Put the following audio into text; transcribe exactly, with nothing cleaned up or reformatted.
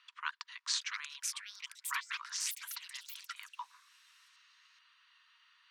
but extreme, reckless and irremediable.